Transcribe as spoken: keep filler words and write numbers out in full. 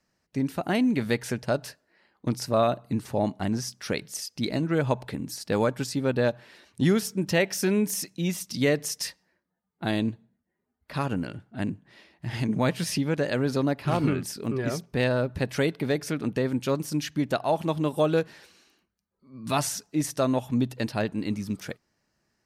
den Verein gewechselt hat, und zwar in Form eines Trades. DeAndre Hopkins, der Wide Receiver der Houston Texans, ist jetzt ein Cardinal, ein, ein Wide Receiver der Arizona Cardinals und ja. ist per, per Trade gewechselt und David Johnson spielt da auch noch eine Rolle. Was ist da noch mit enthalten in diesem Trade?